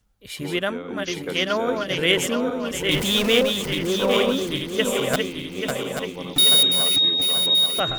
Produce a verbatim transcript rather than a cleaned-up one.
शिबिरं केनो रेसिंग टीमे इत्यस्य